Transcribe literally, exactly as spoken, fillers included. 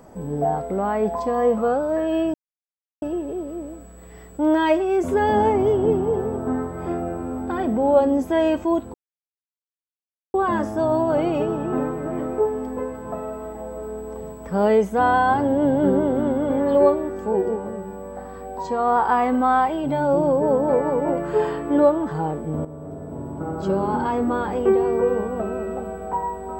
lạc loài chơi với ngày rơi, ai buồn giây phút qua rồi, thời gian luống phụ cho ai mãi đâu, luống hận cho ai mãi đâu.